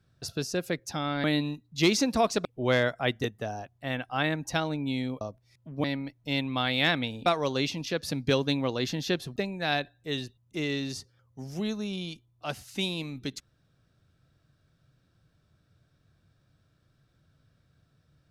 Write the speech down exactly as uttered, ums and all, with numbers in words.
a specific time when Jason talks about where I did that. And I am telling you, uh, when I'm in Miami, about relationships and building relationships, the thing that is, is really a theme between